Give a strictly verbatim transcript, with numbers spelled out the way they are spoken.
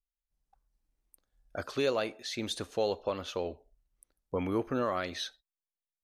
A clear light seems to fall upon us all, when we open our eyes.